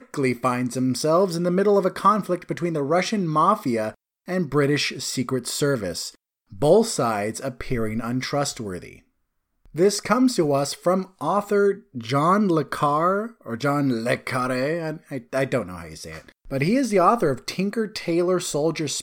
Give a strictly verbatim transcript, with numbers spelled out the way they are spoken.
quickly finds themselves in the middle of a conflict between the Russian mafia and British Secret Service, both sides appearing untrustworthy. This comes to us from author John Le Carre, or John Le Carre, I, I, I don't know how you say it, but he is the author of Tinker, Tailor, Soldier,